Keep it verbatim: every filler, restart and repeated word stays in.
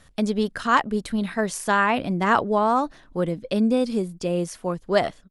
and to be caught between her side and that wall would have ended his days forthwith.